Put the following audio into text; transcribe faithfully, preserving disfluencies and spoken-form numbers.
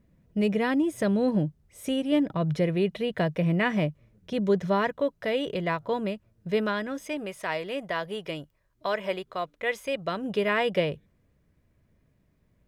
निगरानी समूह, Syrian observatory का कहना है कि बुधवार को कई इलाकों में विमानों से मिसाइलें दागी गईं और हेलीकॉप्टर से बम गिराए गए।